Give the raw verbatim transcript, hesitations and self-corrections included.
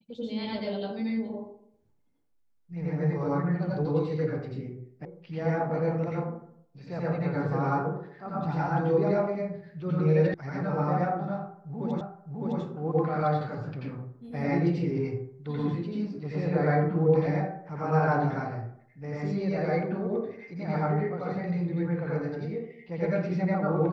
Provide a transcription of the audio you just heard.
कुछ नया डेवलपमेंट हो। नहीं देखो गवर्नमेंट ना दो चीजें करनी चाहिए कि आप अगर मतलब जैसे अपने घर से बाहर हो तो आप जहाँ जो भी आपके जो नियरेस्ट है ना वहां पे आप ना कुछ कुछ वोट कास्ट कर सकते हो। हम्म। पहली चीज ये। दूसरी चीज जैसे राइट टू वोट है हमारा अधिकार है, वैसे ही ये राइट टू वोट इन्हें हंड्रेड परसेंट इम्प्लीमेंट कर देना चाहिए कि अगर किसी ने अपना वोट